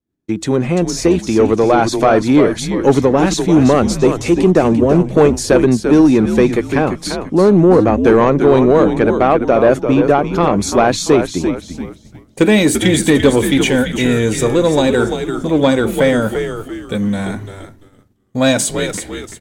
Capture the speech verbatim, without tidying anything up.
to enhance safety over the last five years. Over the last few months, they've taken down one point seven billion fake accounts. Learn more about their ongoing work at about dot f b dot com slash safety. Today's Tuesday double feature is a little lighter, little lighter fare than uh, last week.